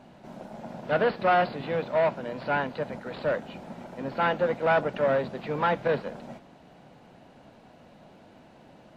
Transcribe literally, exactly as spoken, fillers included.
Now, this glass is used often in scientific research, in the scientific laboratories that you might visit.